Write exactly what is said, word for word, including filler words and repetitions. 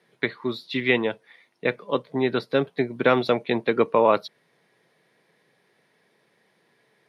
pychu zdziwienia, jak od niedostępnych bram zamkniętego pałacu.